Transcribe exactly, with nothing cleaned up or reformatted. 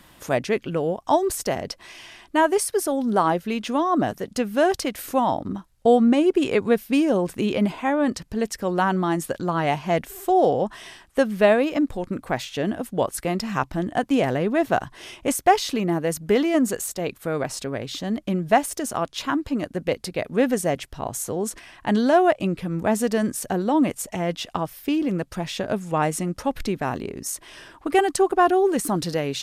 Frederick Law Olmsted. Now, this was all lively drama that diverted from, or maybe it revealed the inherent political landmines that lie ahead for, the very important question of what's going to happen at the L A River. Especially now there's billions at stake for a restoration, investors are champing at the bit to get river's edge parcels, and lower income residents along its edge are feeling the pressure of rising property values. We're going to talk about all this on today's show.